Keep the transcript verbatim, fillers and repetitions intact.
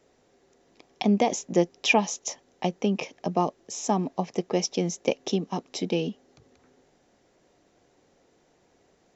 and that's the thrust, I think, about some of the questions that came up today.